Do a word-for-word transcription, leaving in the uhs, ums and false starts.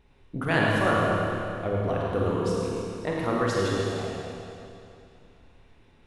Grand fun, I replied deliberately, and conversation began.